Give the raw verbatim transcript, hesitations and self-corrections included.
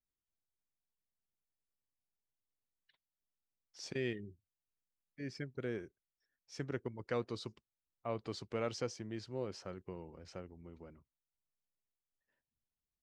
Sí, sí, siempre, siempre como que autosup- autosuperarse a sí mismo es algo, es algo muy bueno.